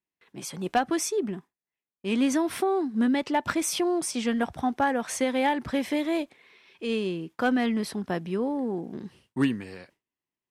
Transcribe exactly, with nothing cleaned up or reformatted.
Mais ce n'est pas possible. Et les enfants me mettent la pression si je ne leur prends pas leurs céréales préférées. Et comme elles ne sont pas bio... Oui, mais